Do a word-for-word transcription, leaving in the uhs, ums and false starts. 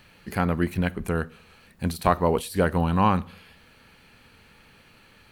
to kind of reconnect with her and just talk about what she's got going on.